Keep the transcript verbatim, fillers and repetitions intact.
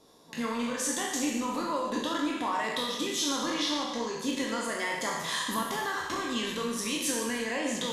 Університет відновив аудиторні пари, тож дівчина вирішила полетіти на заняття. В Атенах проїздом, звідси у неї рейс до